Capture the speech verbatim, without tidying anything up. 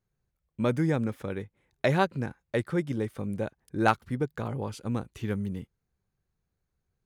ꯃꯗꯨ ꯌꯥꯝꯅ ꯐꯔꯦ꯫ ꯑꯩꯍꯥꯛꯅ ꯑꯩꯈꯣꯏꯒꯤ ꯂꯩꯐꯝꯗ ꯂꯥꯛꯄꯤꯕ ꯀꯥꯔ ꯋꯥꯁ ꯑꯃ ꯊꯤꯔꯝꯃꯤꯅꯦ꯫